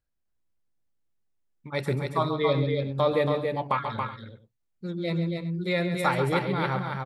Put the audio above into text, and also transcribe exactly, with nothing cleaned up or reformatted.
หมายถึงตอนเรียนตอนเรียนมปลายเรียนเรียนเรียนสายวิทย์มาครับ